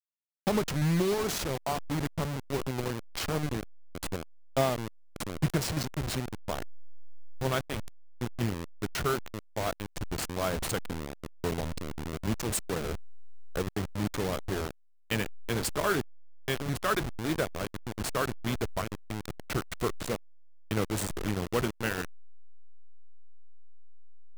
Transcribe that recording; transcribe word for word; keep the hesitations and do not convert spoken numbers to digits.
how much more so ought we to come before the Lord and tremble um, because he's a consuming fire. Well, I think you know, the church has bought into this lie of secularism for a long time. You know, neutral square, everything's neutral out here. And it, and it started, and we started to believe that lie because we started redefining things in the church first. So, you know, this is, you know, what is marriage?